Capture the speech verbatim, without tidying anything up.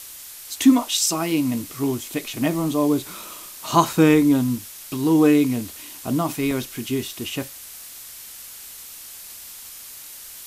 It's too much sighing in prose fiction. Everyone's always huffing and blowing, and enough air is produced to shift